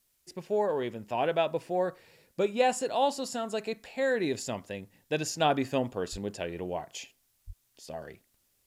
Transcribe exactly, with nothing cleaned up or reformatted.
before or even thought about before. But yes, it also sounds like a parody of something that a snobby film person would tell you to watch. Sorry.